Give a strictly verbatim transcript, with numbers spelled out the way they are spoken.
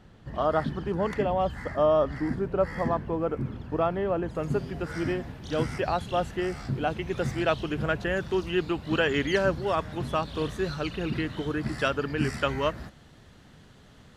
राष्ट्रपति भवन के अलावा दूसरी तरफ हम आपको अगर पुराने वाले संसद की तस्वीरें या उसके आसपास के इलाके की तस्वीर आपको दिखाना चाहें तो ये जो पूरा एरिया है वो आपको साफ तौर से हल्के हल्के कोहरे की चादर में लिपटा हुआ